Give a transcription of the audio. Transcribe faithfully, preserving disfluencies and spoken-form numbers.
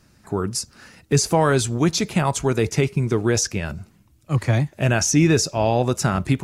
backwards as far as which accounts were they taking the risk in. Okay. And I see this all the time. People